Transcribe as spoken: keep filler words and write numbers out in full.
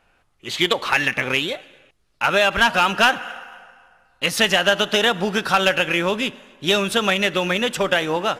इसकी तो खाल लटक रही है। अबे अपना काम कर, इससे ज्यादा तो तेरे अब्बू की खाल लटक रही होगी, ये उनसे महीने दो महीने छोटा ही होगा।